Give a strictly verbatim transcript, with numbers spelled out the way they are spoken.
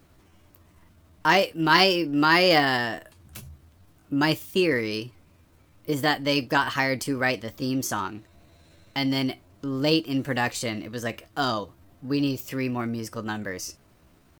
I my my uh my theory is that they got hired to write the theme song, and then late in production it was like, oh, we need three more musical numbers.